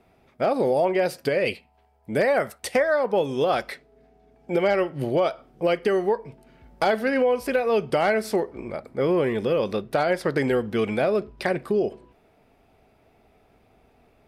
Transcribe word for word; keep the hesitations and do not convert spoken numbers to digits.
That was a long-ass day. They have terrible luck. No matter what. Like, they were... I really want to see that little dinosaur... Not, it wasn't even little. The dinosaur thing they were building. That looked kind of cool.